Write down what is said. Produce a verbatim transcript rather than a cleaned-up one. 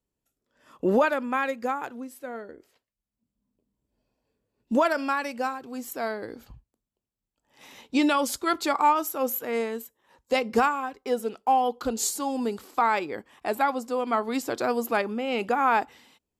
What a mighty God we serve. What a mighty God we serve. You know, scripture also says that God is an all-consuming fire. As I was doing my research, I was like, man, God,